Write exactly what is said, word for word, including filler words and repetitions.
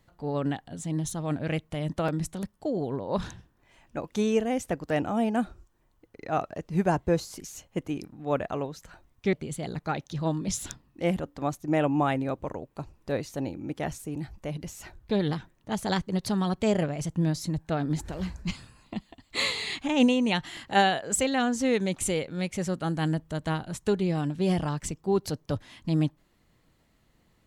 kun sinne Savon Yrittäjien toimistolle kuuluu? No kiireistä, kuten aina, ja et hyvä pössis heti vuoden alusta. Kyllä siellä kaikki hommissa. Ehdottomasti meillä on mainio porukka töissä, niin mikä siinä tehdessä? Kyllä. Tässä lähti nyt samalla terveiset myös sinne toimistolle. Hei Ninja, äh, sille on syy, miksi, miksi sut on tänne tota, studioon vieraaksi kutsuttu. Nimittäin